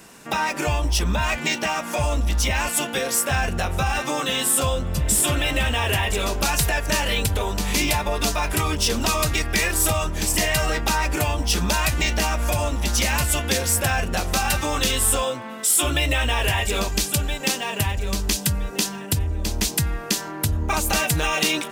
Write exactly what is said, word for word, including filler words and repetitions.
Погромче магнитофон, ведь я суперстар, давай в унисон. Сунь меня на радио, поставь на рингтон, и я буду покруче многих персон. Сделай погромче магнитофон, ведь я суперстар, давай в унисон. Сунь меня на радио, сунь меня на радио, поставь на рингтон.